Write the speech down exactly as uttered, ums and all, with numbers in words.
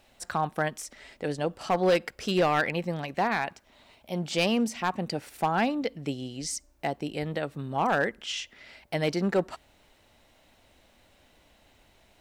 conference. There was no public P R, anything like that. And James happened to find these at the end of March, and they didn't go